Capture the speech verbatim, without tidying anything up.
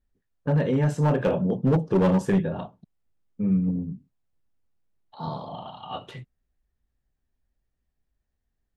ただ円安もあるからも、もっと上乗せみたいな。うん。ああ、